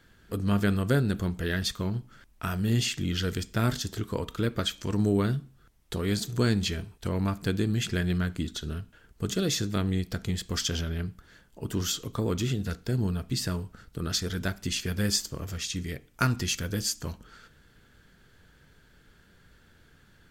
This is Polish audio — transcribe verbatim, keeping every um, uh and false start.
odmawia nowennę pompejańską, a myśli, że wystarczy tylko odklepać formułę, to jest w błędzie. To ma wtedy myślenie magiczne. Podzielę się z Wami takim spostrzeżeniem. Otóż około dziesięć lat temu napisał do naszej redakcji świadectwo, a właściwie antyświadectwo,